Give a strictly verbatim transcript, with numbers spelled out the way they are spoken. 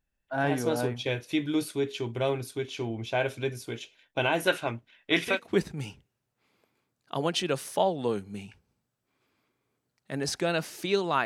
حاجه اسمها أيوه، أيوه. سويتشات، في بلو سويتش وبراون سويتش ومش عارف ريد سويتش. فانا عايز افهم ايه الفرق. Stick with me. I want you to follow me. And it's gonna feel like